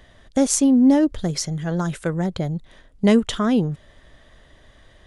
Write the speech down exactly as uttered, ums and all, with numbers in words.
There seemed no place in her life for Reddin, no time.